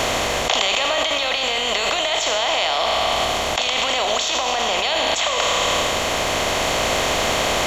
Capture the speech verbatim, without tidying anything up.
내가 만든 요리는 누구나 좋아해요. 일 분에 오십억만 내면 참...